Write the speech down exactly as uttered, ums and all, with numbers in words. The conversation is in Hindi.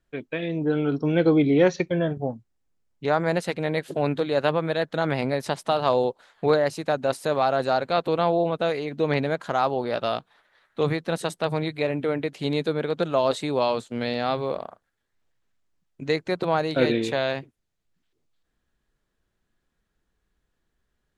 रहता है इन जनरल। तुमने कभी लिया है सेकंड हैंड फोन? यार मैंने सेकंड हैंड एक फोन तो लिया था, पर मेरा इतना महंगा सस्ता था वो वो ऐसी था दस से बारह हजार का, तो ना वो मतलब एक दो महीने में खराब हो गया था। तो फिर इतना सस्ता फोन की गारंटी वारंटी थी नहीं, तो मेरे को तो लॉस ही हुआ उसमें। अब देखते तुम्हारी क्या अरे, इच्छा है।